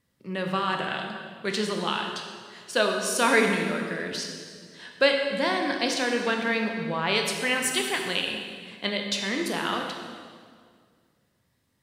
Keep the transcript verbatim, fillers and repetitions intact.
Nevada, which is a lot. So sorry, New Yorkers. But then I started wondering why it's pronounced differently. And it turns out